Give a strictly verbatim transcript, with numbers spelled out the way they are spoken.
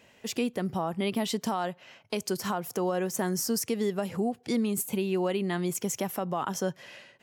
ska hitta en partner, det kanske tar ett och ett halvt år och sen så ska vi vara ihop i minst tre år innan vi ska skaffa barn. Alltså,